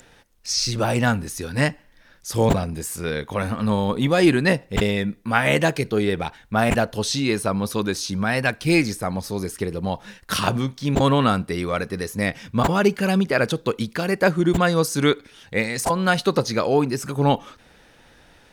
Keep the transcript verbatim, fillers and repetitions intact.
芝居なんですよね。そうなんです。これあのいわゆるね、えー、前田家といえば前田利家さんもそうですし、前田慶次さんもそうですけれども、歌舞伎者なんて言われてですね、周りから見たらちょっとイカれた振る舞いをする、えー、そんな人たちが多いんですが、この